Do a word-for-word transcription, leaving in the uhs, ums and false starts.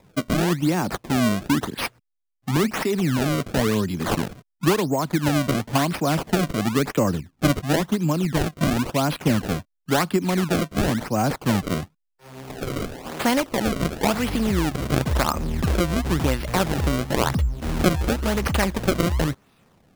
Download the app Premium Futures. Make saving money a priority this year. Go to rocketmoney.com slash cancel to get started. That's rocketmoney.com slash cancel. rocketmoney.com slash cancel. Planet Fitness is everything you need to be strong, so you can give everything you've got. From Fit Fitness Fitness and